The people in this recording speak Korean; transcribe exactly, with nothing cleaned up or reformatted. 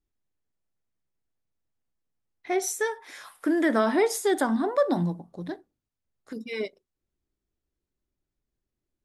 헬스? 근데 나 헬스장 한 번도 안 가봤거든? 그게,